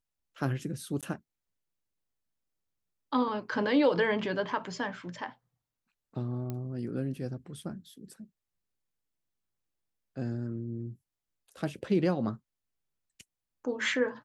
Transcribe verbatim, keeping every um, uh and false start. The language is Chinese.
它还是个蔬菜？嗯，可能有的人觉得它不算蔬菜。啊、呃，有的人觉得它不算蔬菜。嗯，它是配料吗？不是。